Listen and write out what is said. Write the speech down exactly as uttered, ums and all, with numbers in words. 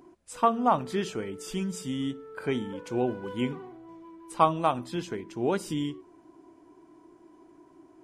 沧浪之水清兮，可以濯五缨；沧浪之水浊兮，